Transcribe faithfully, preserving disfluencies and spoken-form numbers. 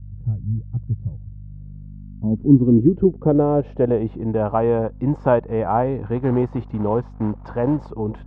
K I abgetaucht. Auf unserem YouTube-Kanal stelle ich in der Reihe Inside A I regelmäßig die neuesten Trends und